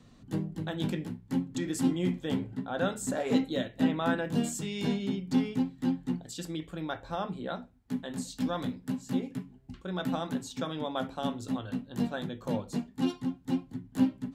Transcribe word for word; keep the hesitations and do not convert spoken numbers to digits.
and you can do this mute thing. I don't say it yet. A minor, C, D. It's just me putting my palm here and strumming. See? Putting my palm and strumming while my palm's on it and playing the chords.